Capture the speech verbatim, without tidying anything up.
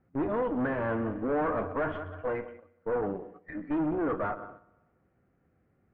The old man wore a breastplate of gold, and he knew about